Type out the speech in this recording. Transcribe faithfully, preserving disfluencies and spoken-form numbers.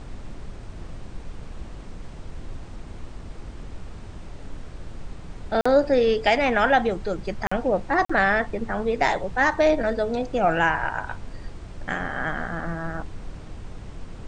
Ừ thì cái này nó là biểu tượng chiến thắng của Pháp mà, chiến thắng vĩ đại của Pháp ấy, nó giống như kiểu là à,